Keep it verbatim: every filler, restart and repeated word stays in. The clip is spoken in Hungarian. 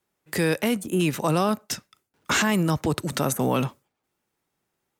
Egy év alatt hány napot utazol?